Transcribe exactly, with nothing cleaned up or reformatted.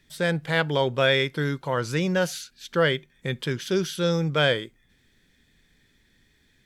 San Pablo Bay through Cardenas Strait into Suisun Bay.